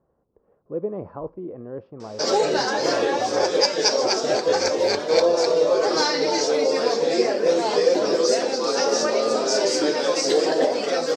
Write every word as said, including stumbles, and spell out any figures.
Living a healthy and nourishing life.